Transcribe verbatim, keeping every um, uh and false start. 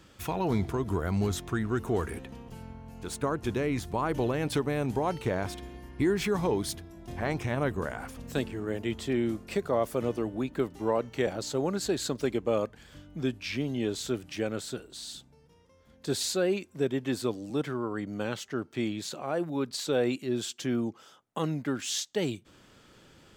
The following program was pre-recorded. To start today's Bible Answer Man broadcast, here's your host, Hank Hanegraaff. Thank you, Randy. To kick off another week of broadcasts, I want to say something about the genius of Genesis. To say that it is a literary masterpiece, I would say, is to understate